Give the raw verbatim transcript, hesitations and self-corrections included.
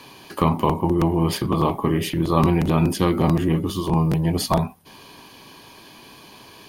Trump: Abakobwa bose bazakoresha ibizamini byanditse hagamijwe gusuzuma ubumenyi rusange.